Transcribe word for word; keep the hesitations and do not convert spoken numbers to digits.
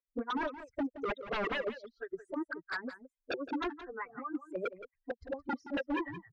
When I accepted a wish for the sacrifice, it was not for my own sake, but to fulfill that.